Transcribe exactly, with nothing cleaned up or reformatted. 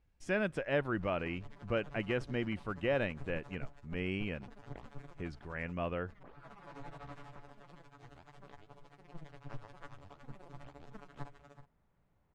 sent it to everybody, but I guess maybe forgetting that, you know, me and his grandmother.